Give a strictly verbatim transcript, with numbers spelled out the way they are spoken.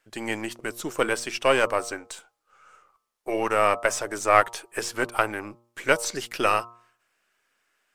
Dinge nicht mehr zuverlässig steuerbar sind. Oder besser gesagt, es wird einem plötzlich klar,